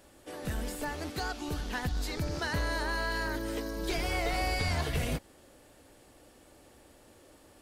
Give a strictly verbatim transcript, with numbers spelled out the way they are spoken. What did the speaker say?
더 이상은 거부하지 마.